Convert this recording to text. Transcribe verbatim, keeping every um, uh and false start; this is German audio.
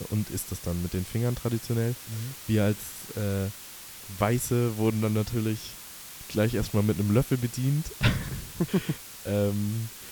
und isst das dann mit den Fingern traditionell. Mhm. Wir als äh, Weiße wurden dann natürlich gleich erstmal mit einem Löffel bedient. ähm,